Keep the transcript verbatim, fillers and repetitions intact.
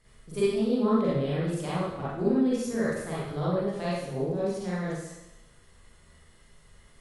Is it any wonder Mary Scout, what womanly spirit sank low in the face of all those terrors?